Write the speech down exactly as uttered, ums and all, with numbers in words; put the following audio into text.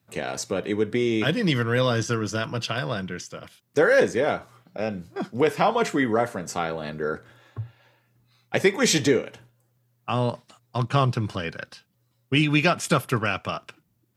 cast, but it would be... I didn't even realize there was that much Highlander stuff. There is, yeah. And with how much we reference Highlander, I think we should do it. I'll I'll contemplate it. We we got stuff to wrap up.